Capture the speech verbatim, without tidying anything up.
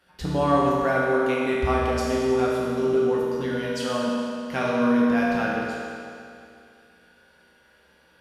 tomorrow with Brad Ward Game Day Podcast, maybe we'll have a little bit more of a clear answer on Kyler Murray at that time.